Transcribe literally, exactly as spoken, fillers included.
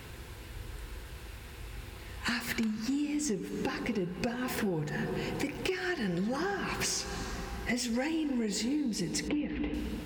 After years of bucketed bathwater, the garden laughs as rain resumes its gift.